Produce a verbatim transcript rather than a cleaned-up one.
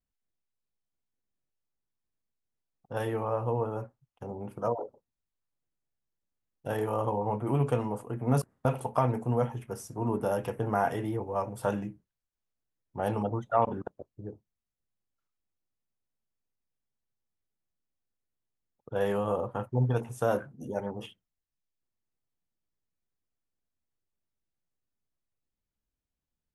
ايوه هو ده كان في الاول. ايوه هو، ما بيقولوا كان المف... الناس كلها بتتوقع انه يكون وحش، بس بيقولوا ده كفيلم عائلي هو مسلي، مع انه ملوش دعوه بال. ايوه فافلام كده تحسها يعني مش.